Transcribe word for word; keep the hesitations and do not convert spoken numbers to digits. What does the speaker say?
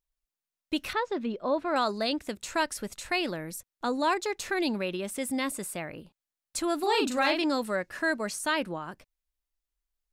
Because of the overall length of trucks with trailers, a larger turning radius is necessary. To avoid driving over a curb or sidewalk,